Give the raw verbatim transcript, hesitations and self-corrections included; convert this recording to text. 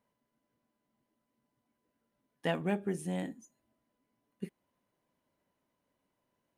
that represents